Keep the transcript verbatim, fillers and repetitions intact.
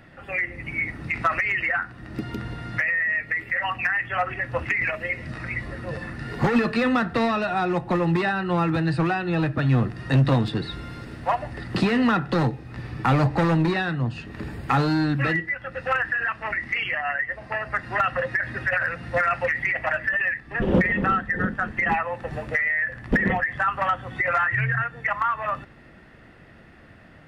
Soy mi familia. Me, me, hicieron, me han hecho la vida imposible a mí. Julio, ¿quién mató a, a los colombianos, al venezolano y al español? Entonces, ¿cómo? ¿Quién mató a los colombianos, al yo ven... pienso que puede ser la policía? Yo no puedo especular, pero pienso que fue la policía para hacer el club que estaba haciendo en Santiago, como que temorizando a la sociedad. Yo ya hago un llamado a la sociedad.